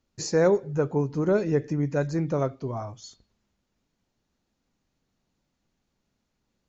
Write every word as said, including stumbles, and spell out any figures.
És seu de cultura i activitats intel·lectuals.